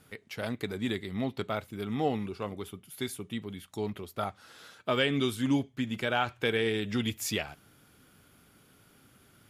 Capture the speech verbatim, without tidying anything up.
E c'è anche da dire che in molte parti del mondo, diciamo, questo stesso tipo di scontro sta avendo sviluppi di carattere giudiziario.